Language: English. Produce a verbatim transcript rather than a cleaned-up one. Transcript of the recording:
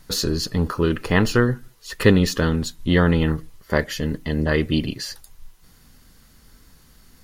Services include cancer, kidney stones, urinary infection, and diabetes.